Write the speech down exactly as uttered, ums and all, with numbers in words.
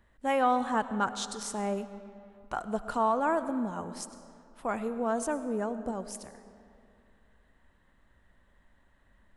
They all had much to say, but the caller the most, for he was a real boaster.